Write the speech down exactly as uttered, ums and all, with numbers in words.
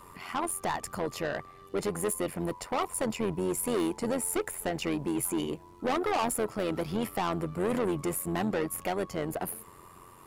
Hallstatt culture, which existed from the twelfth century B C to the sixth century B C. Longer also claimed that he found the brutally dismembered skeletons of